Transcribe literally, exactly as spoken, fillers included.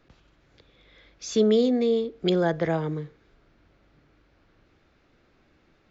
семейные мелодрамы